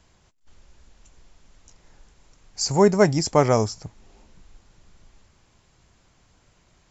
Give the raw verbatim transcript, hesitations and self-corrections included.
свой два гис пожалуйста